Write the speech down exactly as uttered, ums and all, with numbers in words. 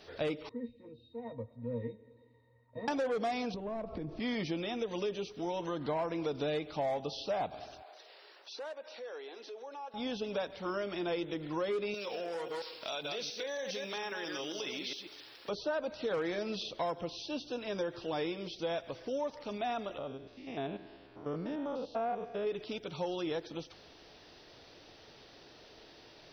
a Christian Sabbath day. And there remains a lot of confusion in the religious world regarding the day called the Sabbath. Sabbatarians, and we're not using that term in a degrading or uh, disparaging manner in the least, but Sabbatarians are persistent in their claims that the fourth commandment of the ten, remember the Sabbath day to keep it holy, Exodus